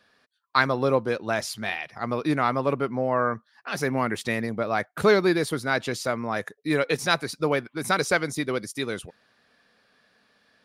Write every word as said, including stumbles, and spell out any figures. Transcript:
I'm a little bit less mad. I'm a, you know, I'm a little bit more, I don't say more understanding, but like clearly this was not just some like, you know, it's not this, the way, it's not a seven seed the way the Steelers were.